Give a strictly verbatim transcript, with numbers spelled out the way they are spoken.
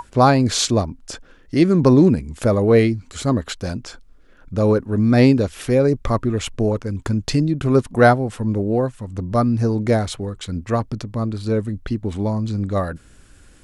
Flying slumped. Even ballooning fell away to some extent, though it remained a fairly popular sport and continued to lift gravel from the wharf of the Bun Hill Gasworks and drop it upon deserving people's lawns and gardens.